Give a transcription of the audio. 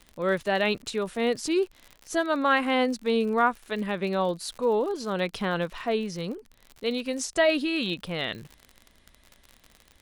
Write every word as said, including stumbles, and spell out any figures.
Or if that ain't to your fancy, some of my hands being rough and having old scores on account of hazing, then you can stay here, you can.